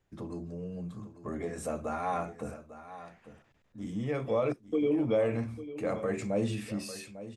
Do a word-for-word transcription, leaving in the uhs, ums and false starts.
todo mundo, organizar data. E agora escolher o lugar, né? Que é a parte mais difícil.